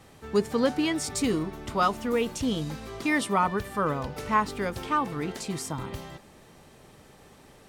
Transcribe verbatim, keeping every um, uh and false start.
With Philippians two, twelve through eighteen, here's Robert Furrow, pastor of Calvary, Tucson.